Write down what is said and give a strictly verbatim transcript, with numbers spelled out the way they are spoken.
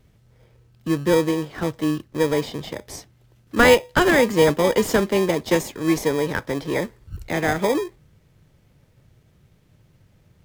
you're building healthy relationships. My other example is something that just recently happened here at our home.